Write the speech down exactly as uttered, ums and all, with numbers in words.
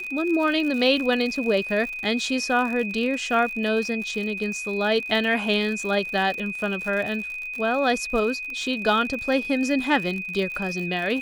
One morning the maid went in to wake her, and she saw her dear sharp nose and chin against the light, and her hands like that in front of her, and, well, I suppose she'd gone to play hymns in heaven, dear Cousin Mary.